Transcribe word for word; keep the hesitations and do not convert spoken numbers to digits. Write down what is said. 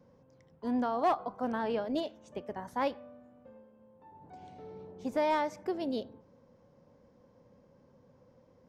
運動を行うようにしてください。膝や足首に